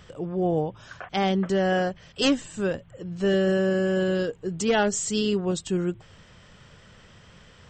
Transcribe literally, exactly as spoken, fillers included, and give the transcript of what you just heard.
war. And uh, if the D R C was to